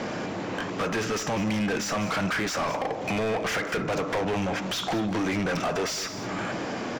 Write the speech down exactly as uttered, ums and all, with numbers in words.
But this does not mean that some countries are more affected by the problem of school bullying than others.